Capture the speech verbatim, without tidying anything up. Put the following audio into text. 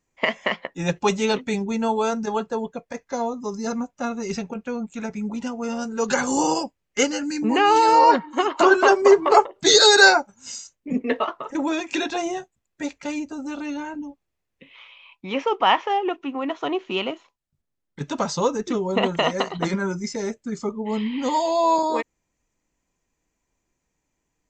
Y después llega el pingüino, weón, de vuelta a buscar pescado dos días más tarde y se encuentra con que la pingüina, weón, lo cagó en el mismo ¡No! nido, con las mismas piedras. No. El weón que le traía pescaditos de regalo. ¿Y eso pasa? ¿Los pingüinos son infieles? Esto pasó, de hecho, bueno, leí una noticia de esto y fue como, no.